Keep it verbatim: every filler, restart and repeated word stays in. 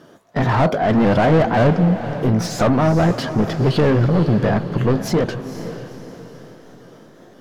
Er hat eine Reihe Alben in Zusammenarbeit mit Michael Rosenberg produziert.